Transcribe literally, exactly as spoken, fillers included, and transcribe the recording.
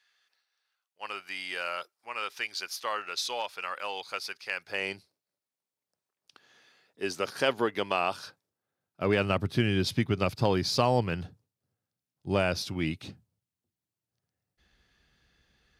one of the uh, one of the things that started us off in our Elul Chesed campaign is the Chevra Gemach. Uh, we had an opportunity to speak with Naftali Solomon last week.